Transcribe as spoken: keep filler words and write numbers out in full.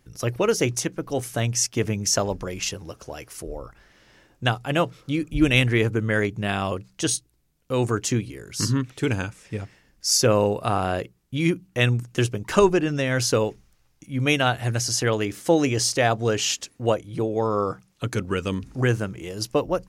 Like, what does a typical Thanksgiving celebration look like for? Now, I know you, you and Andrea have been married now just over two years. Mm-hmm. Two and a half, yeah. So uh, you – and there's been COVID in there, so you may not have necessarily fully established what your – a good rhythm. Rhythm is. But what